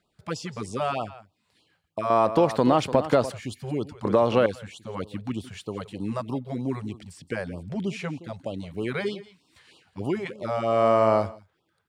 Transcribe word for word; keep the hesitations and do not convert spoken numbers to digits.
Спасибо за а, то, что то, наш что подкаст наш существует, продолжает существовать и будет существовать и на другом уровне принципиально в будущем, компании Wayray. Вы а,